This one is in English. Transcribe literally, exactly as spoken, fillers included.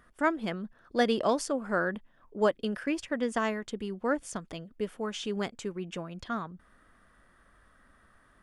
From him, Letty also heard what increased her desire to be worth something before she went to rejoin Tom.